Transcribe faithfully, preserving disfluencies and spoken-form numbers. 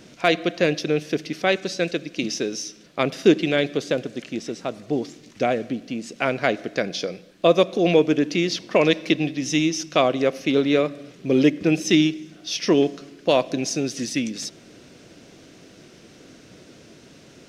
hypertension in fifty-five percent of the cases, and thirty-nine percent of the cases had both diabetes and hypertension. Other comorbidities, chronic kidney disease, cardiac failure, malignancy, stroke, Parkinson's disease.